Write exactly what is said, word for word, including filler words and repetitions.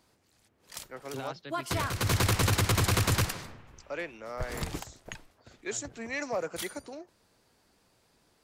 Watch out! अरे nice, इसने grenade मार रखा, देखा तू?